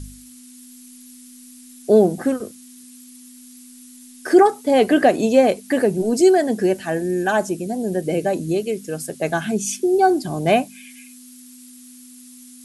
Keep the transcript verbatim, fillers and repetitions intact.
어, 그, 그렇대. 그러니까 이게, 그러니까 요즘에는 그게 달라지긴 했는데 내가 이 얘기를 들었을 때가 한 십 년 전에